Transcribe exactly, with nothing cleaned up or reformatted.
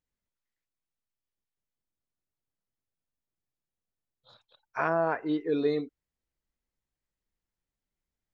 Ah, e eu lembro.